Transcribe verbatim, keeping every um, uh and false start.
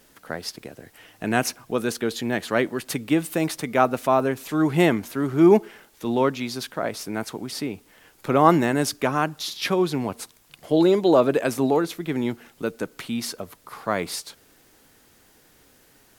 of Christ together. And that's what this goes to next, right? We're to give thanks to God the Father through him. Through who? The Lord Jesus Christ. And that's what we see. Put on then, as God's chosen what's holy and beloved, as the Lord has forgiven you, let the peace of Christ